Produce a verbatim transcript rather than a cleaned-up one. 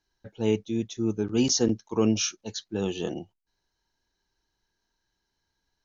play due to the recent grunge explosion.